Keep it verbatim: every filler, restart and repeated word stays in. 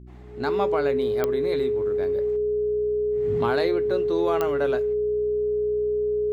நம்ம பழனி அப்படின்னு எழுதி போட்டிருக்காங்க. மழை விட்டும் தூவானம் விடலை.